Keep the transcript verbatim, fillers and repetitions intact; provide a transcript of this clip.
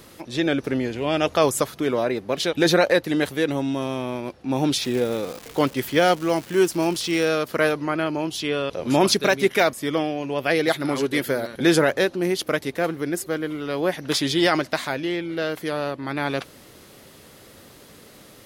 جينا البريمير جوان نلقاو الصف طويل وعريض برشا. الاجراءات اللي ماخذينهم ما همش كونتيفيابل اون بلوس، ما همش معناها ما همش ما همش براتيكابل سيلون الوضعيه اللي احنا موجودين فيها. الاجراءات ماهيش براتيكابل بالنسبه للواحد باش يجي يعمل تحاليل في معناها